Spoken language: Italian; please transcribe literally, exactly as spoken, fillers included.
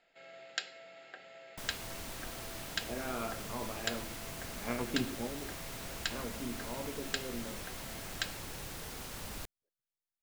Era, no, ma era, era un film comico, era un film comico quello.